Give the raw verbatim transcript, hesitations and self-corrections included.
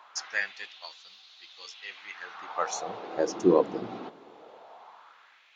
It's planted often because every healthy person has two of them.